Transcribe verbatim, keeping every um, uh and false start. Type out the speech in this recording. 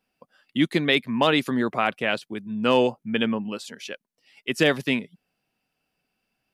You can make money from your podcast with no minimum listenership. It's everything